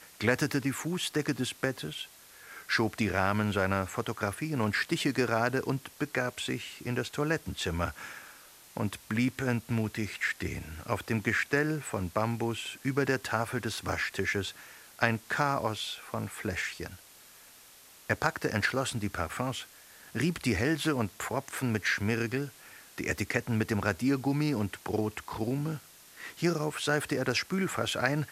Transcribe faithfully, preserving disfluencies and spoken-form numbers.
glättete die Fußdecke des Bettes, schob die Rahmen seiner Fotografien und Stiche gerade und begab sich in das Toilettenzimmer und blieb entmutigt stehen. Auf dem Gestell von Bambus über der Tafel des Waschtisches ein Chaos von Fläschchen. Er packte entschlossen die Parfums, rieb die Hälse und Pfropfen mit Schmirgel, die Etiketten mit dem Radiergummi und Brotkrume. Hierauf seifte er das Spülfass ein,